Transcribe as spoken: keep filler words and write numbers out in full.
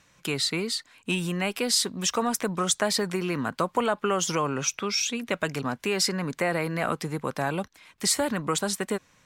Και εσείς, οι γυναίκες βρισκόμαστε μπροστά σε διλήμματα. Ο πολλαπλός ρόλος τους, είτε επαγγελματίες, είναι μητέρα, είναι οτιδήποτε άλλο, τις φέρνει μπροστά σε τέτοια